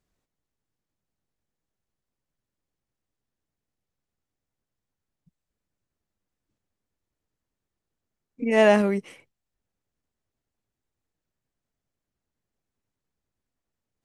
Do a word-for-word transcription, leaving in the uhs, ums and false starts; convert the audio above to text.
يا لهوي.